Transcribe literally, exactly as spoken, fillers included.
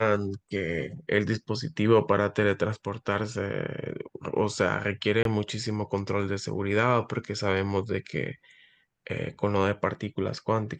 que el dispositivo para teletransportarse, o sea, requiere muchísimo control de seguridad porque sabemos de que eh, con lo de partículas cuánticas,